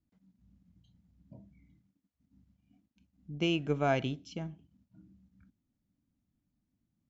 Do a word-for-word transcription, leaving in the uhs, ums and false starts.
да и говорите